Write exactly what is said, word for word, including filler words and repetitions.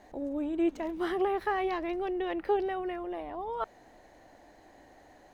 โอ้ยดีใจมากเลยค่ะอยากให้เงินเดือนขึ้นเร็วๆแล้ว